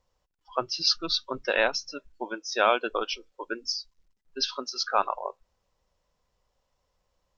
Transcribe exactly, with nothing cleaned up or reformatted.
Franziskus und der erste Provinzial der deutschen Provinz des Franziskanerordens.